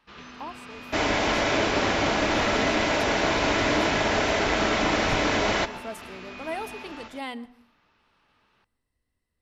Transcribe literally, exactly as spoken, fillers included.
Also, frustrated, but I also think that Jen